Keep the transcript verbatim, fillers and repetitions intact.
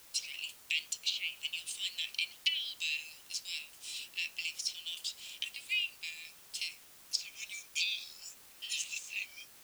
It's got a little bent shape, and you'll find that in elbow as well, uh, believe it or not. And a rainbow too. So on your bow is the thing